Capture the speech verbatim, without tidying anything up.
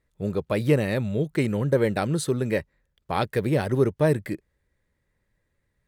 உங்க பையன மூக்கை நோண்ட வேண்டாம்னு சொல்லுங்க. பாக்கவே அருவருப்பா இருக்கு.